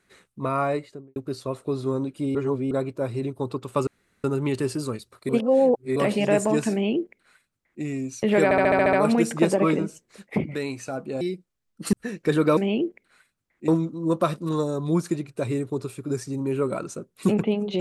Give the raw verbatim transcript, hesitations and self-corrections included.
Mas também o pessoal ficou zoando que eu já ouvi a Guitar Hero enquanto eu tô fazendo as minhas decisões. Porque eu O eu Guitar gosto de Hero é bom decidir as... também. Isso, Eu porque eu jogava gosto de muito decidir quando as era criança. coisas bem, sabe? Aí quer jogar Também. um- uma, parte- uma música de Guitar Hero enquanto eu fico decidindo minha jogada, sabe? Entendi.